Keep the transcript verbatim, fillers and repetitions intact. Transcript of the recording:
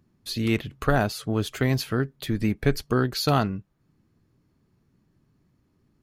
Associated Press was transferred to the "Pittsburgh Sun".